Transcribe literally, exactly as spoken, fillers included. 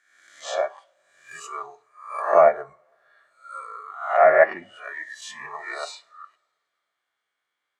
set his will behind him. Uh, Hayeki, as you can see in all this.